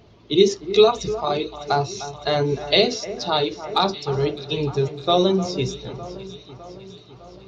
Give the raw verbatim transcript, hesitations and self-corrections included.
It is classified as an S-type asteroid in the Tholen system.